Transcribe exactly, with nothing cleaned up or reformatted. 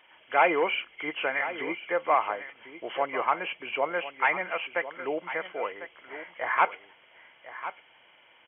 Gaius geht seinen Weg der Wahrheit, wovon Johannes besonders einen Aspekt lobend hervorhebt. Er hat